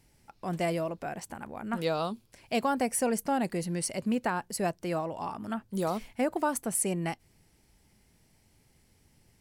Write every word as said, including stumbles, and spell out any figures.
on teidän joulupöydässä tänä vuonna? Joo. Eikö anteeksi, se olisi toinen kysymys, että mitä syötte jouluaamuna? Joo. Ja joku vastasi sinne,